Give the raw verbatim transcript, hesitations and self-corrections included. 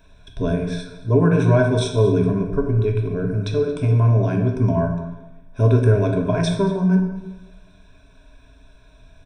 place, lowered his rifle slowly from the perpendicular until it came on a line with the mark, held it there like a vice for a moment,